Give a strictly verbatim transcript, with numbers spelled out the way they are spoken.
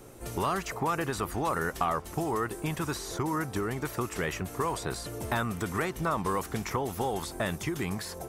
Large quantities of water are poured into the sewer during the filtration process, and the great number of control valves and tubings